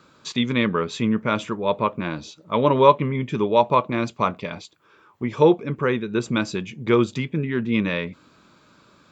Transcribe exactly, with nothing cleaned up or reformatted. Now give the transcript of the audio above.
Stephen Ambrose, Senior Pastor at Wapak Naz. I want to welcome you to the Wapak Naz podcast. We hope and pray that this message goes deep into your D N A